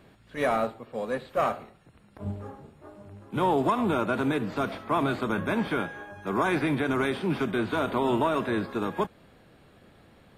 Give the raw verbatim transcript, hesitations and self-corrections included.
three hours before they started. No wonder that amid such promise of adventure, the rising generation should desert all loyalties to the foot.